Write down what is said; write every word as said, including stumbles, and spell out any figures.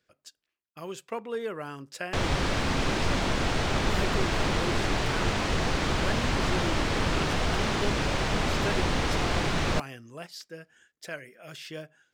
I was probably around ten. Brian Lester, Terry Usher,